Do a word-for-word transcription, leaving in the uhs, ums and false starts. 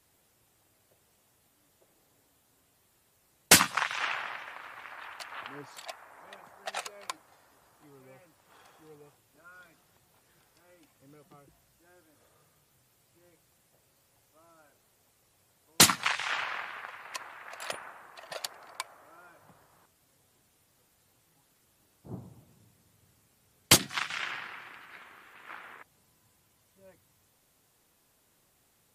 Miss. You were left. You were left. Nine, eight, aim up high. Seven, six, five, four, five. Six.